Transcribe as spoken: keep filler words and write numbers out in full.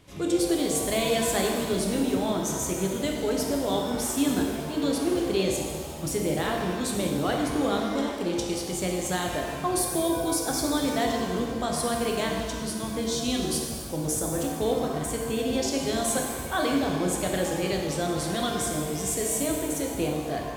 O disco de estreia saiu em dois mil e onze, seguido depois pelo álbum Sina, em dois mil e treze, considerado um dos melhores do ano pela crítica especializada. Aos poucos, a sonoridade do grupo passou a agregar ritmos nordestinos, como o samba de coco, a caceteira e a chegança, além da música brasileira dos anos mil novecentos e sessenta e setenta.